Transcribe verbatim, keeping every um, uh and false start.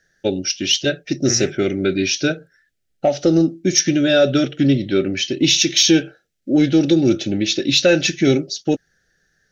olmuştu işte. Hı Fitness hı. yapıyorum dedi işte. Haftanın üç günü veya dört günü gidiyorum işte. İş çıkışı uydurdum rutinimi işte. İşten çıkıyorum, spor